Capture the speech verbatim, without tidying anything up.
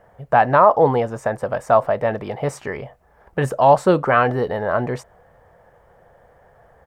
that not only has a sense of a self-identity and history, but is also grounded in an understanding